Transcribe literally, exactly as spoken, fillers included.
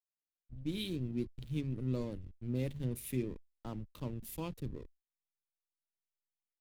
Being with him alone made her feel uncomfortable.